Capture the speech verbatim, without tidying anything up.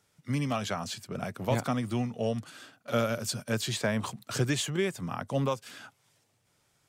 minimalisatie te bereiken. Wat ja. kan ik doen om uh, het, het systeem gedistribueerd te maken? Omdat